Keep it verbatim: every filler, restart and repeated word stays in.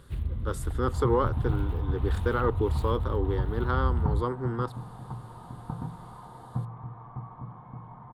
بس في نفس الوقت اللي بيخترع الكورسات او بيعملها معظمهم ناس